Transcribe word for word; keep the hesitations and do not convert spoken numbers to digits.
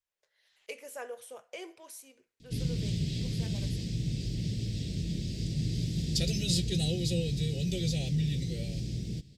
et que ça leur soit impossible de se lever pour faire la leçon. 자동 변속기 나오고서 이제 원덕에서 안 밀리는 거야.